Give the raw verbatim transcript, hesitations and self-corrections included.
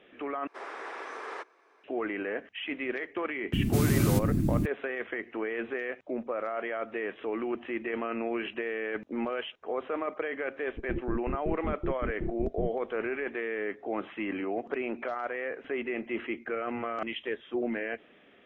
la școlile și directorii școlilor poate să efectueze cumpărarea de soluții, de mănuși, de măști. O să mă pregătesc pentru luna următoare cu o hotărâre de Consiliu prin care să identificăm niște sume